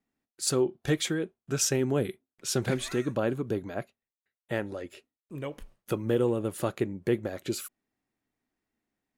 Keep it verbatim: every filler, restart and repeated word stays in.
So picture it the same way. Sometimes you take a bite of a Big Mac and like, nope, the middle of the fucking Big Mac just